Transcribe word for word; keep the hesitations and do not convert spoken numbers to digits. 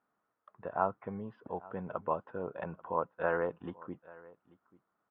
The alchemist opened a bottle and poured a red liquid.